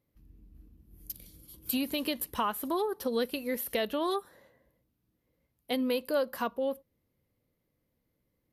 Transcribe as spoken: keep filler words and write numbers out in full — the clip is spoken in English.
Do you think it's possible to look at your schedule and make a couple